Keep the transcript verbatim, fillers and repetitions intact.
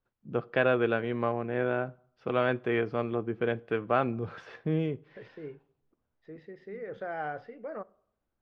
dos caras de la misma moneda, solamente que son los diferentes bandos. Sí, Eh, Sí, sí, sí, sí, o sea, sí, bueno.